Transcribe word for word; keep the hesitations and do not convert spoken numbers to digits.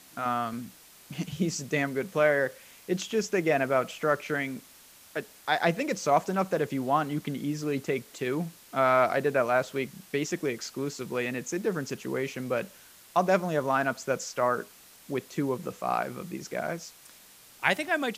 Um, he's a damn good player. It's just, again, about structuring. I, I think it's soft enough that if you want, you can easily take two. Uh, I did that last week, basically exclusively, and it's a different situation, but I'll definitely have lineups that start with two of the five of these guys. I think I might